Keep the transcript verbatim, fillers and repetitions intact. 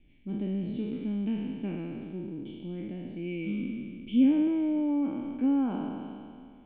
私さんだったら私ピアノが